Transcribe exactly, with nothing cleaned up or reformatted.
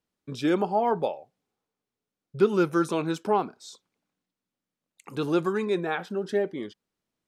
Jim Harbaugh delivers on his promise, delivering a national championship